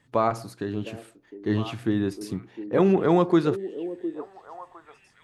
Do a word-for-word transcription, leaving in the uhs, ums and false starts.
passos que a gente, que a gente fez, assim. É, um, é uma coisa